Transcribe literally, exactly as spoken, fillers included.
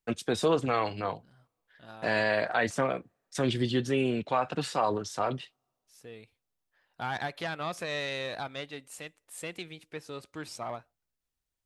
Quantas pessoas? Não, não. Não. Ah, É, aí são, são divididos em quatro salas, sabe? sei. A- Aqui a nossa é a média de cem, cento e vinte pessoas por sala.